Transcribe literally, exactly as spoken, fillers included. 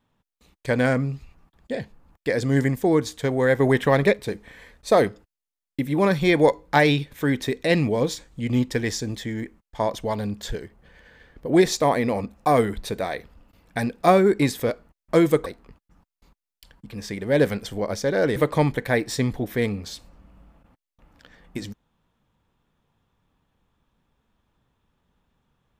can, um, yeah, get us moving forwards to wherever we're trying to get to. So if you want to hear what A through to N was, you need to listen to parts one and two. But we're starting on O today. And O is for overcomplicate. You can see the relevance of what I said earlier. Overcomplicate simple things. It's